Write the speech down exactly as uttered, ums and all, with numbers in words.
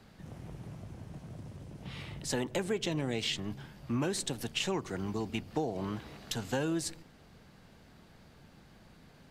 So in every generation, most of the children will be born to those